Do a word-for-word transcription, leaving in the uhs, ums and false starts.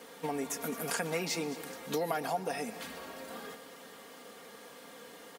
helemaal niet. Een, een genezing door mijn handen heen.